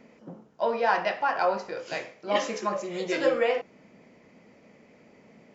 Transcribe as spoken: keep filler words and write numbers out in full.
oh ya that part I always failed like lost six marks immediately